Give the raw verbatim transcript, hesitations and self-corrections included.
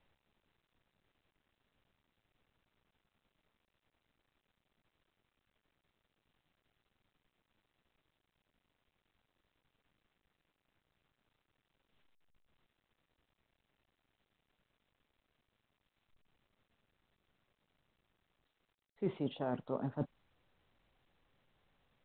Sì, sì, certo. Infa